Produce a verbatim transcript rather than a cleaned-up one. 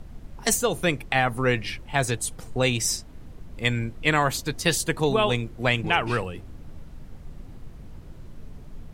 I still think average has its place in in our statistical well, ling- language. Not really.